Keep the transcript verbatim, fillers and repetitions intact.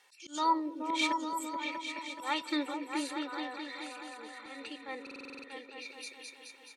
Long shots, right and wrong, twenty twenty.